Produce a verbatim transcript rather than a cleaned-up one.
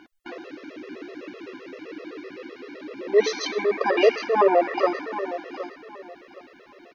Властелин колец на окко.